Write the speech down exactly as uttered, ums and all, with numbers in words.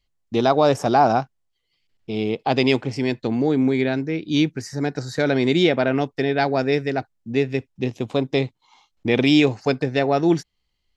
del agua desalada eh, ha tenido un crecimiento muy, muy grande y precisamente asociado a la minería para no obtener agua desde, las desde, desde fuentes de ríos, fuentes de agua dulce.